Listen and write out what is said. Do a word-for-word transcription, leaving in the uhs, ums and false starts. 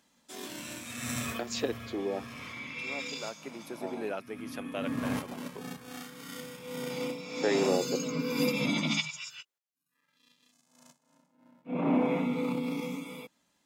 अच्छा चूहा चूहा तो नाक के नीचे से भी ले जाने की क्षमता रखता है हमारे को। सही बात है।